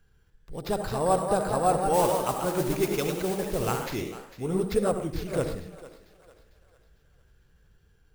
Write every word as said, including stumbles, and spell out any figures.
পচা খাবারটা খাওয়ার পর আপনাকে দেখে কেমন কেমন একটা লাগছে, মনে হচ্ছে না আপনি ঠিক আছেন।